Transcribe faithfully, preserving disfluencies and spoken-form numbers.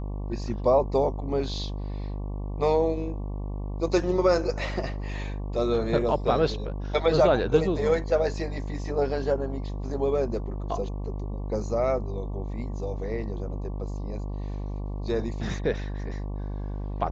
principal, toco, mas não, não tenho nenhuma banda. Estás a ver? Opa, mas, mas, mas já olha, com quarenta e oito já vai ser difícil arranjar amigos para fazer uma banda, porque o pessoal oh. está tudo casado, ou com filhos, ou velho, já não tem paciência, já é difícil.